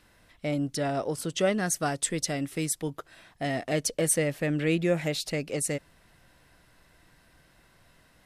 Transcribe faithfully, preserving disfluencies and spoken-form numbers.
And uh, also join us via Twitter and Facebook uh, at S A F M Radio, hashtag S A F M.